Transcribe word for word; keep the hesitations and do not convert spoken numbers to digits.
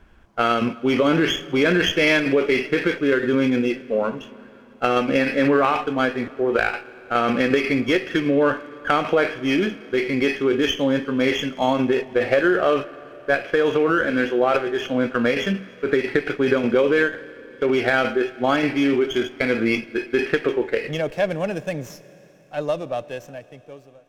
Um, we've under, we understand what they typically are doing in these forms, um, and, and we're optimizing for that. Um, and they can get to more complex views. They can get to additional information on the, the header of that sales order, and there's a lot of additional information, but they typically don't go there. So we have this line view, which is kind of the, the, the typical case. You know, Kevin, one of the things I love about this, and I think those of us